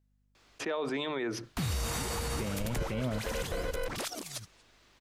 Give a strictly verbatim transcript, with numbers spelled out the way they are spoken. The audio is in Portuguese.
Comercialzinho mesmo. Tem, tem, mano.